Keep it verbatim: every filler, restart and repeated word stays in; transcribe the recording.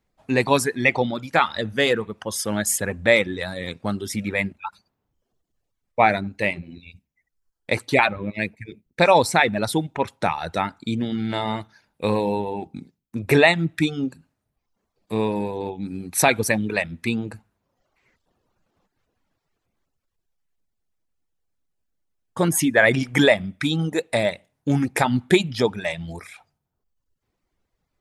Le cose, le comodità, è vero che possono essere belle eh, quando si diventa quarantenni. È chiaro, che non è che- però sai, me la son portata in un uh, glamping. Uh, sai cos'è un glamping? Considera il glamping è un campeggio glamour.